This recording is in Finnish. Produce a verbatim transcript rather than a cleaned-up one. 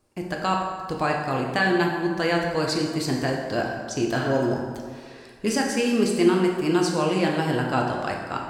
että kaappapaikka oli täynnä, mutta jatkoi silti sen täyttöä siitä huolimatta. Lisäksi ihmisten annettiin asua liian lähellä kaatopaikkaa.